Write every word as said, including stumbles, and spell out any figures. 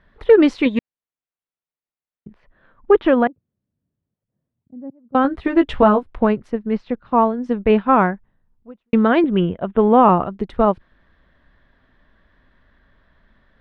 through Mister U, which are like, and I have gone through the twelve points of Mister Collins of Behar, which remind me of the law of the twelve